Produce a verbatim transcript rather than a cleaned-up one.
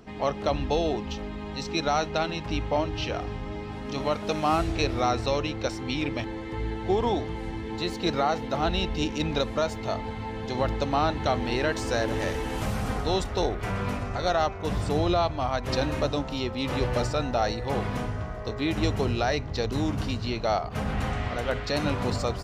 और कंबोज जिसकी राजधानी थी पोंचा जो वर्तमान के राजौरी कश्मीर में, कुरु जिसकी राजधानी थी इंद्रप्रस्थ जो वर्तमान का मेरठ शहर है। दोस्तों, अगर आपको सोलह महाजनपदों की ये वीडियो पसंद आई हो तो वीडियो को लाइक जरूर कीजिएगा और अगर चैनल को सब्सक्राइब